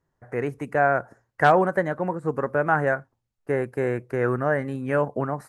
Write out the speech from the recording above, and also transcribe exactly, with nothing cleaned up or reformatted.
característica, cada una tenía como que su propia magia, que, que, que uno de niño, uno